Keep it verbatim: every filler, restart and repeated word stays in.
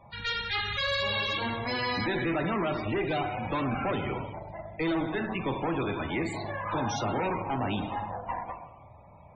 Desde Bañolas llega Don Pollo, el auténtico pollo de Fayez con sabor a maíz.